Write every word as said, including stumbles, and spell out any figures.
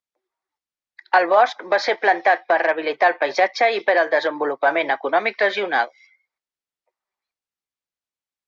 El bosc va ser plantat per rehabilitar el paisatge i per al desenvolupament econòmic regional.